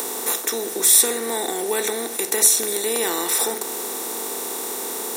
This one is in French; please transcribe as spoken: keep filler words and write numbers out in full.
Tout ou seulement en wallon est assimilé à un franco.